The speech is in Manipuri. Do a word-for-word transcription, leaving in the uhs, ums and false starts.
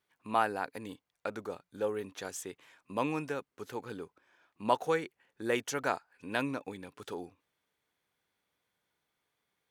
ꯃꯥ ꯂꯥꯛꯑꯅꯤ ꯑꯗꯨꯒ ꯂꯧꯔꯦꯟ ꯆꯥꯁꯦ ꯃꯉꯣꯟꯗ ꯄꯨꯊꯣꯛꯍꯜꯂꯨ ꯃꯈꯣꯏ ꯂꯩꯇ꯭ꯔꯒ ꯅꯪꯅ ꯑꯣꯏꯅ ꯄꯨꯊꯣꯛꯎ꯫